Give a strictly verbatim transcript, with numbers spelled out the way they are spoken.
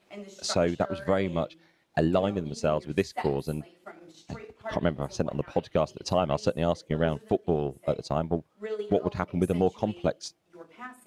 So that was very much aligning themselves with this cause. And I can't remember if I said it on the podcast at the time. I was certainly asking around football at the time, well, what would happen with a more complex